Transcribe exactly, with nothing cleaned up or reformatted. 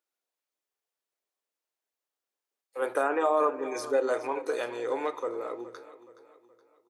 طب انت يعني اقرب بالنسبة لك مامتك يعني امك ولا ابوك؟